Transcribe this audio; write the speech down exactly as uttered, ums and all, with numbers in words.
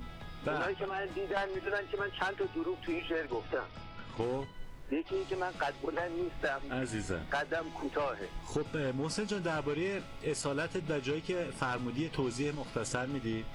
اونایی که من دیدن میدونن که من چند تا دروغ تو این شعر گفتم. خب یکی این که من قد بلند نیستم عزیزم، قدم کوتاهه. خب محسن جان درباره اصالت در جایی که فرمودی توضیح مختصر میدی؟